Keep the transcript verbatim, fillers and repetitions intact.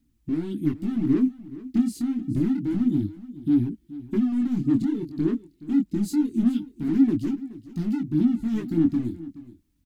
ᱱᱚᱣᱟ ᱮᱴᱤᱮᱢ ᱨᱮ ᱛᱤᱥ ᱦᱚᱸ ᱵᱷᱤᱲ ᱵᱟᱹᱱᱩᱜᱼᱟ ᱟᱨ ᱤᱧ ᱱᱚᱰᱮ ᱦᱤᱡᱩᱜ ᱚᱠᱛᱚ ᱤᱧ ᱛᱤᱥ ᱦᱚᱸ ᱤᱧᱟᱹᱜ ᱯᱟᱞᱟ ᱞᱟᱹᱜᱤᱫ ᱛᱟᱸᱜᱤ ᱵᱟᱝ ᱦᱩᱭ ᱟᱠᱟᱱ ᱛᱤᱧᱟ।